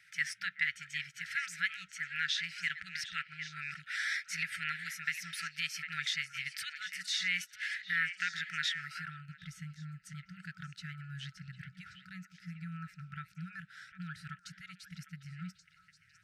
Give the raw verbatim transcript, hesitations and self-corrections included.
сто пять и девять эф эм. Звоните в наши эфиры по бесплатному номеру телефона восемь восемьсот десять ноль шесть девятьсот двадцать шесть. Также к нашему эфиру могут присоединиться не только крымчане, но и жители других украинских регионов, набрав номер ноль сорок четыре четыреста девяносто.